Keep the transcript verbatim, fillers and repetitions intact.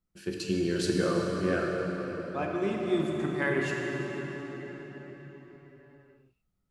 fifteen years ago. Yeah. Well, I believe you've compared a